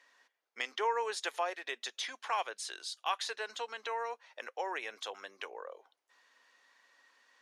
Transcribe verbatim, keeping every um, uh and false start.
Mindoro is divided into two provinces, Occidental Mindoro and Oriental Mindoro.